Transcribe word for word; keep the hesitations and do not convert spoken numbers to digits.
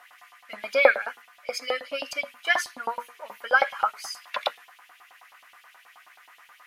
The Madeira is located just north of the lighthouse.